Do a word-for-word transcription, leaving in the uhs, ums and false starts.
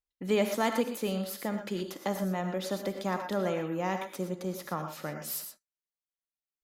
The athletic teams compete as members of the Capital Area Activities Conference.